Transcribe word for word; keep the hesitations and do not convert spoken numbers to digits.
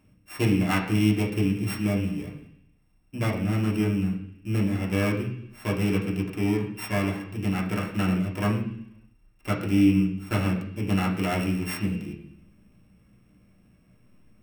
في العقيدة الإسلامية، برنامج من إعداد فضيلة الدكتور صالح بن عبد الرحمن الأطرم، تقديم فهد بن عبد العزيز السنيدي.